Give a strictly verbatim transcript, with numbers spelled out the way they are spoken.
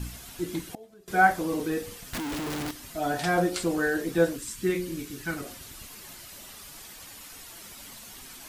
If you pull this back a little bit, you can uh, have it so where it doesn't stick, and you can kind of